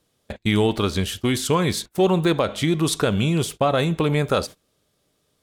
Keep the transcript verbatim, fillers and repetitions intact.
e outras instituições, foram debatidos caminhos para a implementação